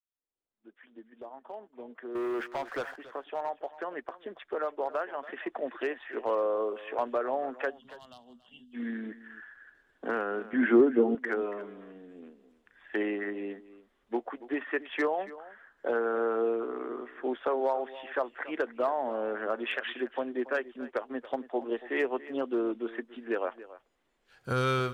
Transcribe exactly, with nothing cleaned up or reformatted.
depuis le début de la rencontre. Donc euh, je pense que la frustration l'a emporté. On est parti un petit peu à l'abordage. On s'est fait contrer sur euh, sur un ballon quasiment à la reprise du euh, du jeu. Donc euh, c'est beaucoup de déception. Euh, faut savoir aussi faire le tri là-dedans, euh, aller chercher les points de détail qui nous permettront de progresser et retenir de, de ces petites erreurs. Euh...